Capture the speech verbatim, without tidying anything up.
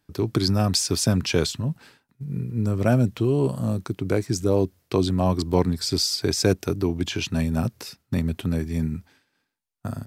Признавам си съвсем честно. На времето, като бях издал този малък сборник с есета "Да обичаш на инат", на името на един